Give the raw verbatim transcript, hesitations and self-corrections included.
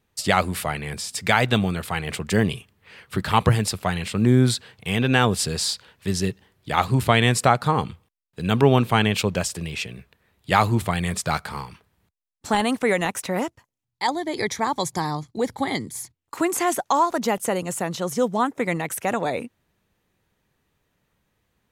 Yahoo Finance to guide them on their financial journey. For comprehensive financial news and analysis, visit yahoo finance dot com, the number one financial destination, yahoo finance dot com. Planning for your next trip? Elevate your travel style with Quince. Quince has all the jet-setting essentials you'll want for your next getaway,